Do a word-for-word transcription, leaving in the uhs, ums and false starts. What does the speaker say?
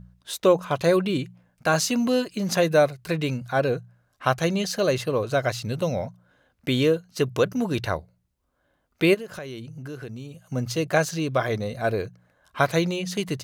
Stuck हाथाइयावदि दासिमबो इनसाइडार trading आरो हाथाइनि सोलाय-सोल' जागासिनो दङ, बेयो जोबोद मुगैथाव। बे रोखायै गोहोनि मोनसे गाज्रि बाहायनाय आरो हाथाइनि सैथोथिखौ